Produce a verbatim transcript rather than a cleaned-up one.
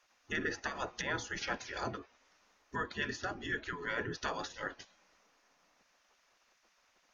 Ele estava tenso e chateado, porque ele sabia que o velho estava certo.